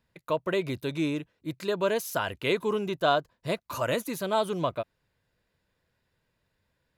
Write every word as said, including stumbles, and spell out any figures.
कपडे घेतकीर इतले बरे सारकेय करून दितात हें खरेंच दिसना आजून म्हाका.